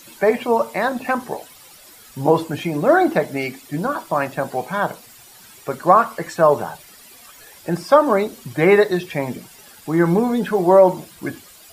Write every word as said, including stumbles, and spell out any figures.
spatial, and temporal. Most machine learning techniques do not find temporal patterns, but Groq excels at it. In summary, data is changing. We are moving to a world with